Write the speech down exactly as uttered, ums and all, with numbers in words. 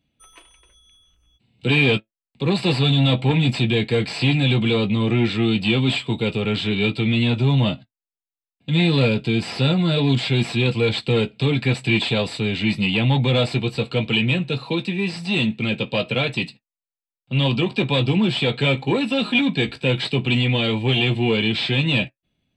Привет. Просто звоню напомнить тебе, как сильно люблю одну рыжую девочку, которая живет у меня дома. Милая, ты самая лучшая и светлая, что я только встречал в своей жизни. Я мог бы рассыпаться в комплиментах, хоть весь день на это потратить. Но вдруг ты подумаешь, я какой-то хлюпик, так что принимаю волевое решение